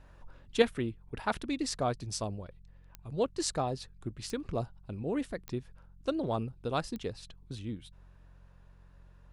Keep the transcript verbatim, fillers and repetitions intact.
Geoffrey would have to be disguised in some way, and what disguise could be simpler and more effective than the one that I suggest was used?